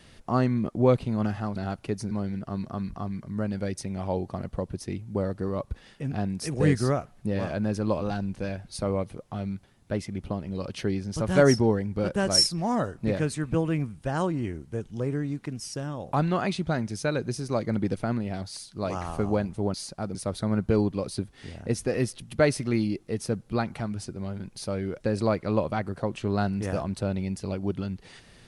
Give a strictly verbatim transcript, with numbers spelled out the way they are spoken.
I'm working on a house. I have kids at the moment. I'm I'm I'm renovating a whole kind of property where I grew up. In, and where you grew up? Yeah, wow. And there's a lot of land there, so I've I'm basically planting a lot of trees and but stuff. Very boring, but, but that's like, smart yeah. because you're building value that later you can sell. I'm not actually planning to sell it. This is like going to be the family house, like wow. for when for once other stuff. So I'm going to build lots of. Yeah. It's the, it's basically it's a blank canvas at the moment. So there's like a lot of agricultural land yeah. that I'm turning into like woodland.